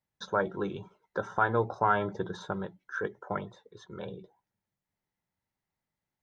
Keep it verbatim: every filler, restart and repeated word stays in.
Slightly, the final climb to the summit trig point is made.